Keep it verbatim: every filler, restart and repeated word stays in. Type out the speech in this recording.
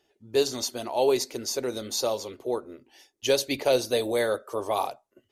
Businessmen always consider themselves important just because they wear a cravat.